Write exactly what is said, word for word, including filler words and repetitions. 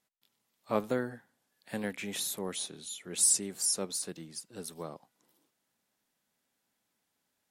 Other energy sources receive subsidies as well.